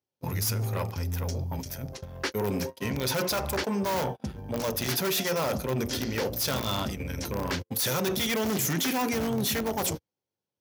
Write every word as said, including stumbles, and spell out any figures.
모르겠어요. 그라파이트라고. 아무튼 이런 느낌. 살짝 조금 더 뭔가 디지털 시계다 그런 느낌이 없지 않아 있는 그런. 제가 느끼기로는 줄질하기는 실버가 좀